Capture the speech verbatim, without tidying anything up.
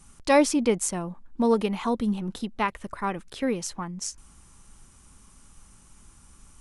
Darcy did so, Mulligan helping him keep back the crowd of curious ones.